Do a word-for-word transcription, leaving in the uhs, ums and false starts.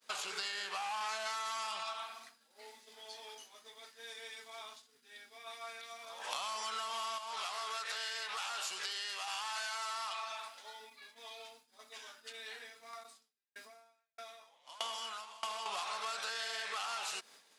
वासुदेवाय ओम नमो भगवते वासुदेवाय ओम नमो भगवते